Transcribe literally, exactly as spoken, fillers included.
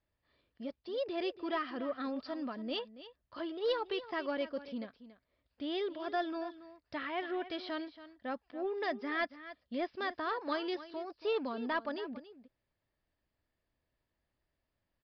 यति धेरै कुराहरू आउँछन् भन्ने कहिल्यै अपेक्षा गरेको थिइन। तेल बदल्नु, टायर रोटेसन र पूर्ण जाँच, यसमा त मैले सोचे भन्दा पनि